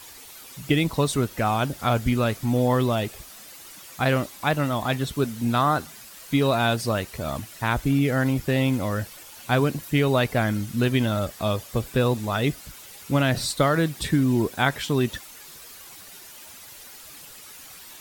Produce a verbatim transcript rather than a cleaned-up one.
getting closer with God, I would be like more like, I don't, I don't know. I just would not feel as like um, happy or anything, or I wouldn't feel like I'm living a, a fulfilled life. When I started to actually, t-